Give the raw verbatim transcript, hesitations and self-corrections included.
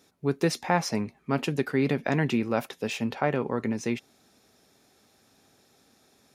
With this passing, much of the creative energy left the Shintaido organization.